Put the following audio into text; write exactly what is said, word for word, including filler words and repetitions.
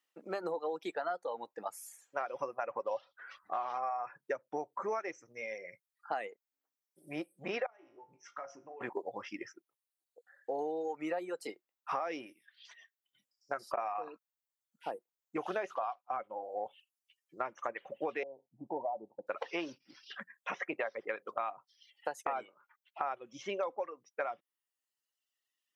面の方が大きいかなとは思ってます。なるほどなるほど。ああ、いや僕はですね、はい。み未来を見透かす能力が欲しいです。おお、未来予知。はい。なんか、はい。よくないですか？あのなんですかね、ここで事故があるとか言ったら、えいって助けてあげてやるとか、確かに。あの、あの地震が起こるって言ったら、